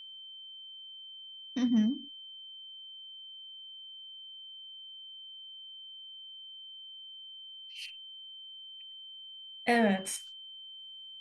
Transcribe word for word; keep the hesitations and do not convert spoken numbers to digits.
Hı hı. Evet.